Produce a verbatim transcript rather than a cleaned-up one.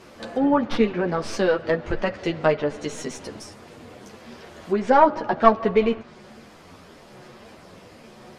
All children are served and protected by justice systems. Without accountability,